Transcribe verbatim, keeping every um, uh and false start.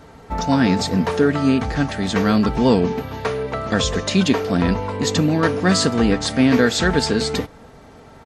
Clients in thirty-eight countries around the globe. Our strategic plan is to more aggressively expand our services to